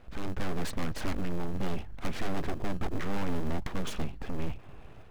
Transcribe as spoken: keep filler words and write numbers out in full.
The impale this night's happening will be, I feel that it will but draw you more closely to me.